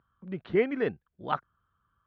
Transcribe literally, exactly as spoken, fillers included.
আপনি খেয়ে নিলেন? ওয়াক!